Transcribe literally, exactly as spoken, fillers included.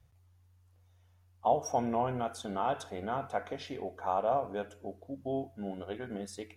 Auch vom neuen Nationaltrainer Takeshi Okada wird Ōkubo nun regelmäßig